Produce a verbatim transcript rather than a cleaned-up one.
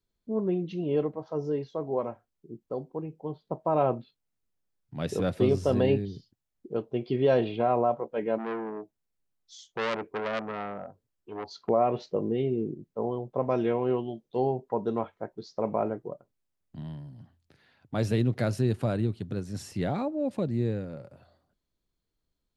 Não nem dinheiro para fazer isso agora. Então, por enquanto, está parado. Mas você Eu vai tenho também fazer. que, eu tenho que viajar lá para pegar meu histórico lá na, em Montes Claros também. Então, é um trabalhão e eu não estou podendo arcar com esse trabalho agora. Hum. Mas aí, no caso, você faria o quê? Presencial ou faria